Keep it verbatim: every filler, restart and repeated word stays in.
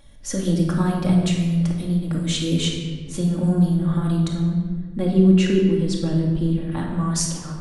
so he declined entering into any negotiation, saying only in a haughty tone that he would treat with his brother Peter at Moscow.